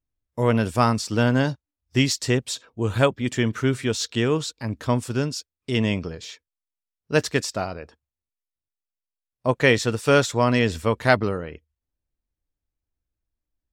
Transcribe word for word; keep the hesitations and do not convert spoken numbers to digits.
or an advanced learner, these tips will help you to improve your skills and confidence in English. Let's get started. Okay, so the first one is vocabulary.